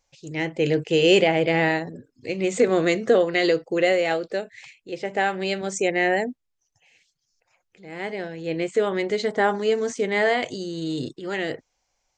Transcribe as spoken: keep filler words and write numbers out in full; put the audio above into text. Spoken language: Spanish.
Imagínate lo que era, era en ese momento una locura de auto y ella estaba muy emocionada. Claro, y en ese momento ella estaba muy emocionada y, y bueno,